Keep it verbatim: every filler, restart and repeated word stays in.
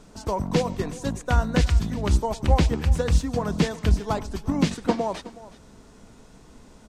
Start corking, sits down next to you and starts talking. Says she wanna dance cause she likes the groove, so come on.